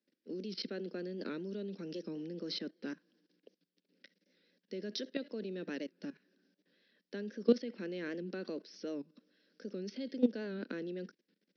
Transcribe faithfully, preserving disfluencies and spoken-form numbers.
우리 집안과는 아무런 관계가 없는 것이었다. 내가 쭈뼛거리며 말했다. 난 그것에 관해 아는 바가 없어. 그건 새든가 아니면